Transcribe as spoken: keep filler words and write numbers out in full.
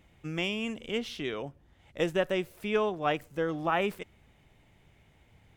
The main issue is that they feel like their life